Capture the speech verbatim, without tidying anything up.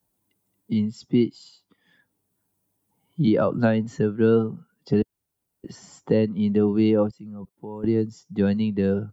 In speech, he outlined several challenges that stand in the way of Singaporeans joining the